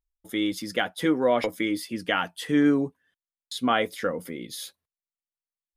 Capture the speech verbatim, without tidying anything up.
trophies. He's got two Ross trophies. He's got two Smythe trophies.